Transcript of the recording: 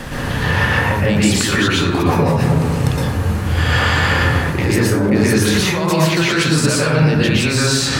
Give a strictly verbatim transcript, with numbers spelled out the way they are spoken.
and being spiritually lukewarm. Is the, is the two of these churches the seven that Jesus